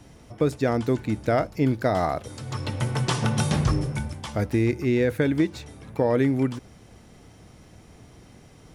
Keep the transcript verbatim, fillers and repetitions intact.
ਵਾਪਸ ਜਾਣ ਤੋਂ ਕੀਤਾ ਇਨਕਾਰ। ਅਤੇ ਏ ਐਫ ਐਲ ਵਿੱਚ ਕਾਲਿੰਗਵੁੱਡ